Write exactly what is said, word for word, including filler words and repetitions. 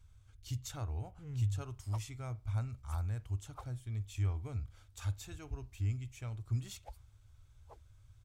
기차로 음. 기차로 두 시간 반 안에 도착할 수 있는 지역은 자체적으로 비행기 취항도 금지시